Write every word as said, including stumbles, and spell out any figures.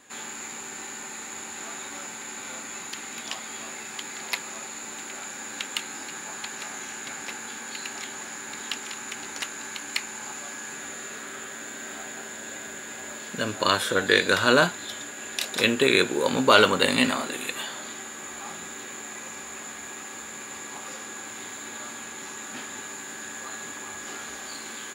දැන් පාස්වර්ඩ් එක ගහලා එන්ටර් ගිහුවම බලමු දැන් එනවද කියලා.